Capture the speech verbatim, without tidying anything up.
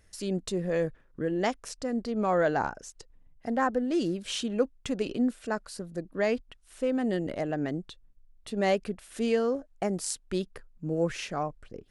seemed to her relaxed and demoralized, and I believe she looked to the influx of the great feminine element to make it feel and speak more sharply.